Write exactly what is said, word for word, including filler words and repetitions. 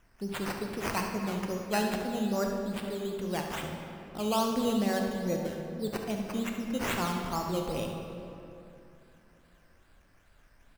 consisted to Sacramento runs in a northeasterly direction along the American River, which empties into San Pablo Bay.